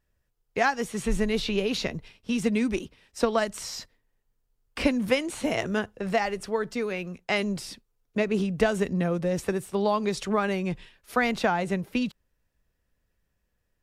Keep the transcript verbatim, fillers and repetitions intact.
Yeah, this is his initiation. He's a newbie. So let's convince him that it's worth doing. And maybe he doesn't know this, that it's the longest running franchise and feature.